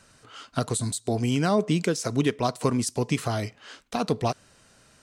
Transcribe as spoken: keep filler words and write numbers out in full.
Ako som spomínal, týkať sa bude platformy Spotify. Táto platforma